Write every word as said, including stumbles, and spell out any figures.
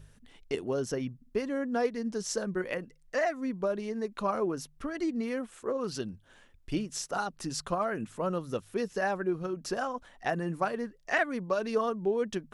It was a bitter night in December, and everybody in the car was pretty near frozen. Pete stopped his car in front of the Fifth Avenue Hotel and invited everybody on board to